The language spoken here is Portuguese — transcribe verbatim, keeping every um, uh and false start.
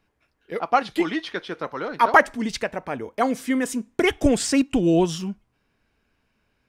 Eu, a parte que, política te atrapalhou, então? A parte política atrapalhou. É um filme, assim, preconceituoso.